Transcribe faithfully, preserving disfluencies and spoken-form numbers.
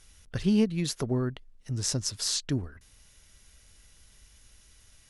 but he had used the word in the sense of steward.